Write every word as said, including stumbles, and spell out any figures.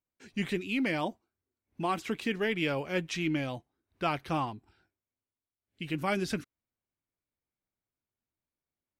You can email monster kid radio at gmail dot com. You can find this information